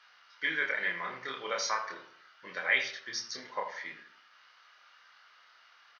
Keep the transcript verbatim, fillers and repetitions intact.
Es bildet einen Mantel oder Sattel und reicht bis zum Kopfhiel.